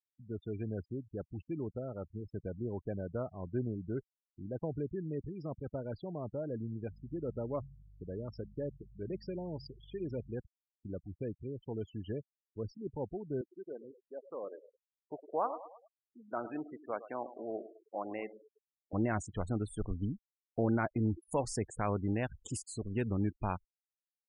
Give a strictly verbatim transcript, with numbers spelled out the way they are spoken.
de ce génocide qui a poussé l'auteur à venir s'établir au Canada en deux mille deux. Il a complété une maîtrise en préparation mentale à l'Université d'Ottawa. C'est d'ailleurs cette quête de l'excellence chez les athlètes qui l'a poussé à écrire sur le sujet. Voici les propos de Dieudonné Gassore. Pourquoi, dans une situation où on est, on est en situation de survie, on a une force extraordinaire qui survient de nulle part?